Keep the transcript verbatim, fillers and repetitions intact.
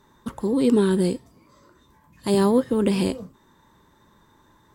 markuu u imaaday ayaa wuxuu dhahay